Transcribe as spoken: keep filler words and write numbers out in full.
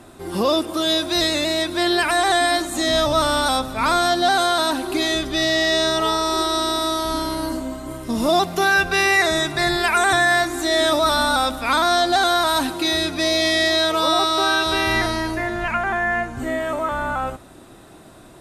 هو طبيب العز وافعاله كبيرة، هو طبيب العز وافعاله كبيرة.